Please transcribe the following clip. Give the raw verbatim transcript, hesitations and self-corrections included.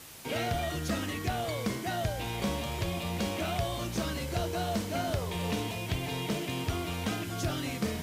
Go, Johnny, go, go. Go, Johnny, go, go, go. Johnny,